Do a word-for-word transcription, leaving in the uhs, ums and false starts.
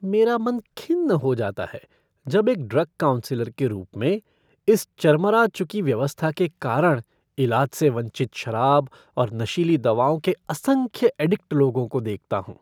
मेरा मन खिन्न हो जाता है जब एक ड्रग काउंसलर के रूप में इस चरमरा चुकी व्यवस्था के कारण इलाज से वंचित शराब और नशीली दवाओं के असंख्य एडिक्ट लोगों को देखता हूँ।